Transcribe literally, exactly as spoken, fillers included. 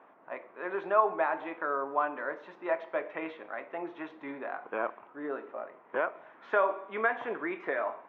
Like, there's no magic or wonder. It's just the expectation, right? Things just do that. Yep. Really funny. Yep. So you mentioned retail.